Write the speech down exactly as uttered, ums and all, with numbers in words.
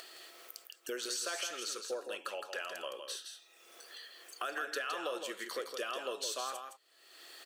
There's a section in the support link called Downloads. Under Downloads, you can click Download Software.